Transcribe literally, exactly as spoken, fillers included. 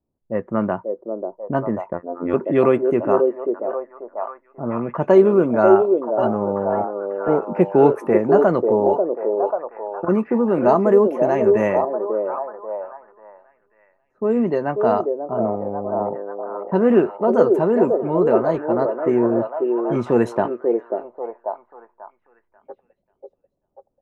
えっと、なんだ、なんていうんですか、よ鎧っていうか、あの、硬い部分が、あのー、結構多くて、中のこう、お肉部分があんまり大きくないので、そういう意味でなんか、あのー、食べる、わざわざ食べるものではないかなっていう印象でした。